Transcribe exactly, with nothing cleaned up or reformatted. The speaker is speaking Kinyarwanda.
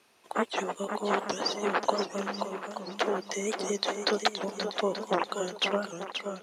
ko kivuga ko Brazil ikorwamo utudege duto two mu bwoko bwa Dragon